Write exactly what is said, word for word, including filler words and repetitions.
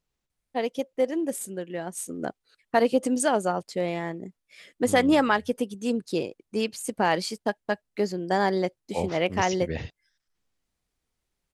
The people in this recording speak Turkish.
hareketlerini de sınırlıyor aslında. Hareketimizi azaltıyor yani. Mesela niye Hmm. markete gideyim ki deyip siparişi tak tak gözünden hallet, Of, düşünerek mis hallet. gibi.